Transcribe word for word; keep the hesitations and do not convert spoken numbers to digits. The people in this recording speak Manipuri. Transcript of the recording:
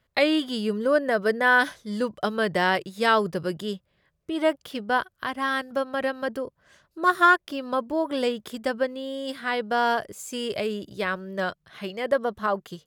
ꯑꯩꯒꯤ ꯌꯨꯝꯂꯣꯟꯅꯕꯅ ꯂꯨꯞ ꯑꯃꯗ ꯌꯥꯎꯗꯕꯒꯤ ꯄꯤꯔꯛꯈꯤꯕ ꯑꯔꯥꯟꯕ ꯃꯔꯝ ꯑꯗꯨ ꯃꯍꯥꯛꯀꯤ ꯃꯕꯣꯛ ꯂꯩꯈꯤꯗꯕꯅꯤ ꯍꯥꯏꯕꯁꯤ ꯑꯩ ꯌꯥꯝꯅ ꯍꯩꯅꯗꯕ ꯐꯥꯎꯈꯤ꯫